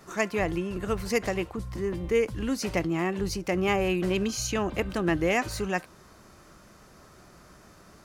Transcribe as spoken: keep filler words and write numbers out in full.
Radio Aligre, vous êtes à l'écoute de Lusitania. Lusitania est une émission hebdomadaire sur la